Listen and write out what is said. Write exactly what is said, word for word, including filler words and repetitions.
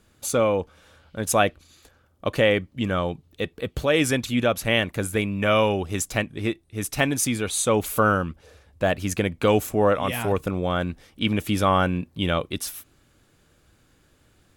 So it's like, okay, you know, it, it plays into U W's hand because they know his, ten, his his tendencies are so firm that he's going to go for it on yeah. fourth and one, even if he's on, you know, it's